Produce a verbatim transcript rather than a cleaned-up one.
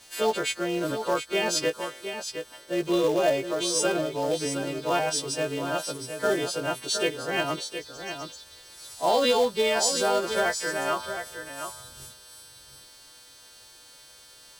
filter screen and the cork gasket, they blew away. Of course, the sediment bowl, being made of glass, was heavy enough and courteous enough to stick around. All the old gas is out of the tractor now.